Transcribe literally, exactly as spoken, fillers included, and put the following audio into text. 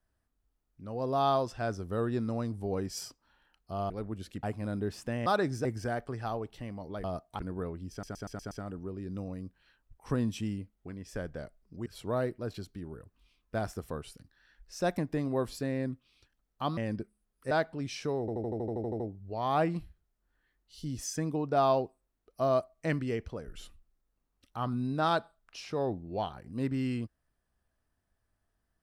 Noah Lyles has a very annoying voice. Uh, like we just keep, I can understand. Not ex exactly how it came up. Like, uh, in the real, he sound, sound, sound, sounded really annoying, cringy when he said that. We, right? Let's just be real. That's the first thing. Second thing worth saying, I'm and exactly sure why he singled out uh, N B A players. I'm not sure why. Maybe